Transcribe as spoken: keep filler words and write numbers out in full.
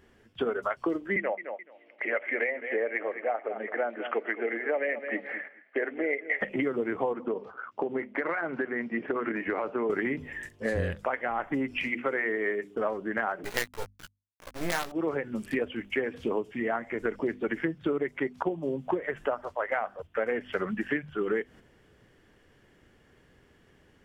Ma Corvino, che a Firenze è ricordato come grande scopritore di talenti, per me io lo ricordo come grande venditore di giocatori eh, sì. pagati cifre straordinarie. Ecco, mi auguro che non sia successo così anche per questo difensore, che comunque è stato pagato per essere un difensore